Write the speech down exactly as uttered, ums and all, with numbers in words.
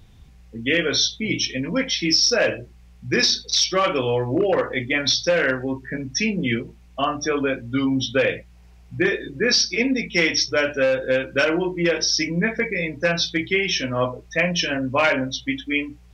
gave a speech in which he said this struggle or war against terror will continue until the doomsday. This indicates that uh, uh, there will be a significant intensification of tension and violence between